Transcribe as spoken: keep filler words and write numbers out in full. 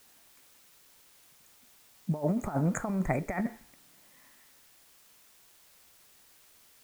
Bổn phận không thể tránh.